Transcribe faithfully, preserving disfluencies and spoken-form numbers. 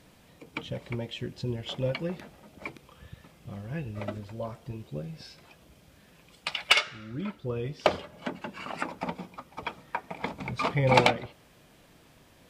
Check and make sure it's in there snugly. Alright, and it is locked in place. Replace this panel right here.